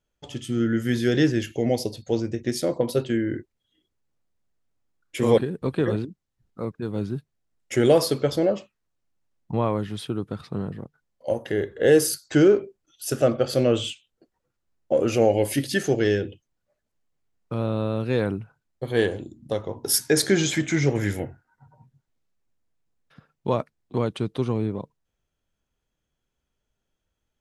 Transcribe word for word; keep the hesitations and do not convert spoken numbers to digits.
tu, tu le visualises et je commence à te poser des questions, comme ça tu, tu vois. Ok, ok, vas-y. Ok, vas-y. Tu es là, ce personnage? Ouais, ouais, je suis le personnage. Ouais. Ok. Est-ce que c'est un personnage euh, genre fictif ou réel? Euh, réel. Réel, d'accord. Est-ce est-ce que je suis toujours vivant? Ouais, ouais, tu es toujours vivant.